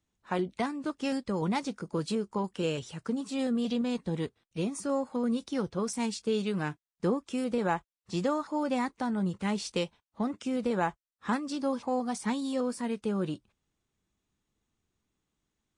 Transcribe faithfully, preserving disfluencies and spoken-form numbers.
ハルランド級と同じくごじゅう口径 ひゃくにじゅうミリメートル 連装砲に機を搭載しているが、同級では自動砲であったのに対して、本級では半自動砲が採用されており、